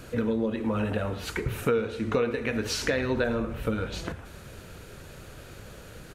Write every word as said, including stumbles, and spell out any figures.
the melodic minor down first. You've got to get the scale down first.